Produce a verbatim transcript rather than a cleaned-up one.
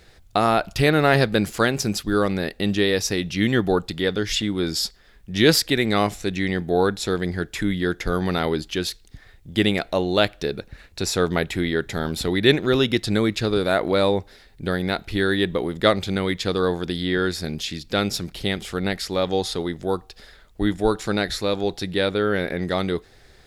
Uh, Tan and I have been friends since we were on the N J S A junior board together. She was just getting off the junior board, serving her two-year term when I was just getting elected to serve my two-year term. So we didn't really get to know each other that well during that period, but we've gotten to know each other over the years, and she's done some camps for Next Level, so we've worked we've worked for Next Level together and, and gone to